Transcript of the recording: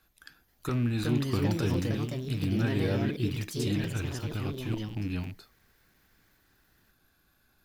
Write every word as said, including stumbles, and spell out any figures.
Comme les Comme autres lanthanides, il est malléable et ductile à la température ambiante.